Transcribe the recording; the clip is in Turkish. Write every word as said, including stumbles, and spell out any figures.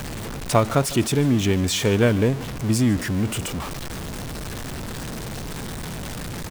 Takat getiremeyeceğimiz şeylerle bizi yükümlü tutma.